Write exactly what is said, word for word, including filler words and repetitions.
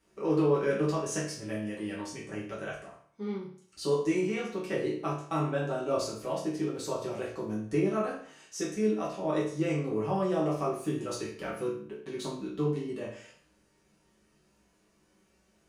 Och då, då tar det sex millennier i genomsnitt att hitta till detta. Mm. Så det är helt okej att använda en lösenfras. Det är till och med så att jag rekommenderar det. Se till att ha ett gängord. Ha i alla fall fyra stycken. För det liksom, då blir det